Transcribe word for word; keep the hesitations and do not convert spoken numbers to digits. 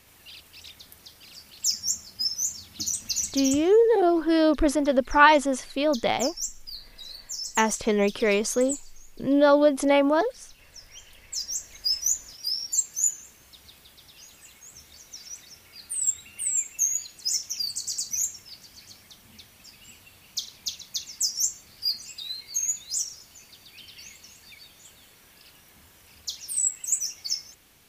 Do you know who presented the prize as field day? Asked Henry curiously. Know what its name was?